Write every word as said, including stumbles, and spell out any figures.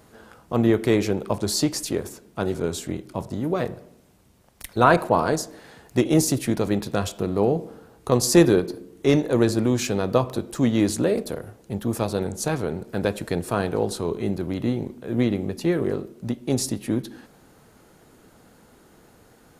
on the occasion of the sixtieth anniversary of the U N. Likewise, the Institute of International Law considered in a resolution adopted two years later, in two thousand seven, and that you can find also in the reading, reading material, the Institute